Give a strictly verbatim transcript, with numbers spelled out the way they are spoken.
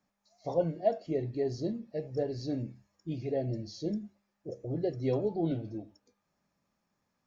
Ffɣen akk yirgazen ad berzen igran-nsen uqbel ad d-yaweḍ unebdu.